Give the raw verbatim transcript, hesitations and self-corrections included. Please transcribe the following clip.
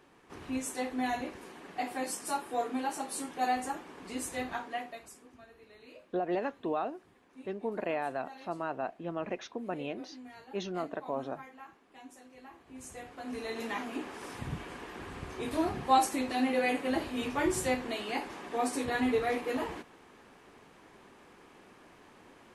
ही step मिळाली. F S चा formula substitute करायचा, जी स्टेप आपल्या टेक्स्ट बुक मध्ये दिलेली. La bleda actual, ben conreada, femada i amb els recs convenients, és una altra cosa. Cancel केला, ही step पण दिलेली नाही. इथून कॉस थीटाने डिवाइड केलं, ही पण स्टेप नाहीये. कॉस थीटाने डिवाइड केलं,